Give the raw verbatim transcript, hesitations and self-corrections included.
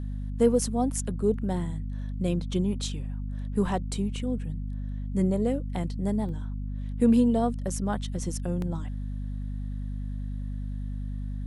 There was once a good man named Jannuccio, who had two children, Nanello and Nanella, whom he loved as much as his own life.